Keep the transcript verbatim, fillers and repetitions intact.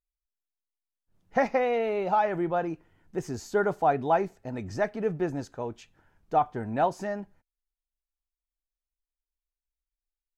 Hey, hey, hi everybody. This is Certified Life and Executive Business Coach, Doctor Nelson